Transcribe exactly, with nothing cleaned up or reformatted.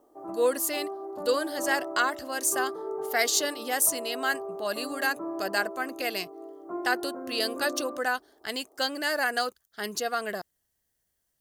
गोडसेन दोन हजार आठ वर्सा फॅशन ह्या सिनेमांत बॉलिवूडांत पदार्पण केलें, तातूंत प्रियंका चोपडा आनी कंगना रानौत हांचे वांगडा.